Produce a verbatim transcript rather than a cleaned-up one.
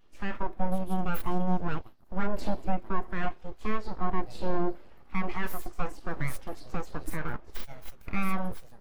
travel believing that I need like one, two, three, four, five features in order to um, have a successful, successful product. Um,